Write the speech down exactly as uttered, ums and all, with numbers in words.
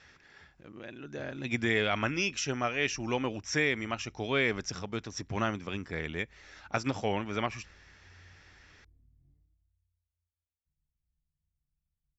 אני לא יודע, נגיד, המנהיג שמראה שהוא לא מרוצה ממה שקורה וצריך הרבה יותר ציפורניים ודברים כאלה, אז נכון, וזה משהו ש...